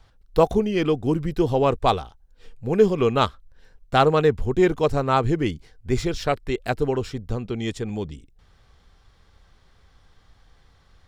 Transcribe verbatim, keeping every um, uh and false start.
তখনই এল গর্বিত হওয়ার পালা। মনে হল, নাহ্, তার মানে ভোটের কথা না ভেবেই দেশের স্বার্থে এত বড় সিদ্ধান্ত নিয়েছেন মোদি